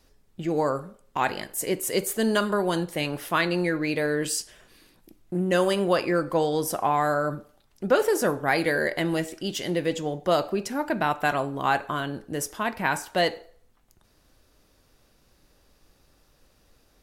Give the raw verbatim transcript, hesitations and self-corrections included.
your audience. It's it's the number one thing, finding your readers, knowing what your goals are, both as a writer and with each individual book. We talk about that a lot on this podcast, but